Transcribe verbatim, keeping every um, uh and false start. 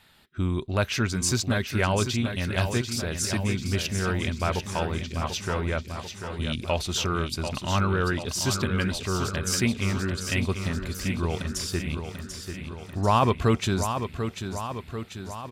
who lectures in systematic theology and ethics at Sydney Missionary and Bible College in Australia. He also serves as an honorary assistant minister at Saint Andrew's Anglican Cathedral in Sydney. Rob approaches